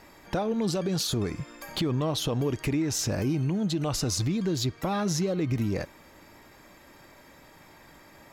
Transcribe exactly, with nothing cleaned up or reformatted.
Tal nos abençoe, que o nosso amor cresça e inunde nossas vidas de paz e alegria.